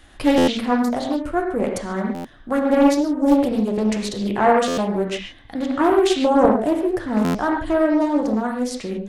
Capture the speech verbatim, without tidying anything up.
Occasion comes at an appropriate time, when there is an awakening of interest in the Irish language and in Irish law of every kind unparalleled in our history,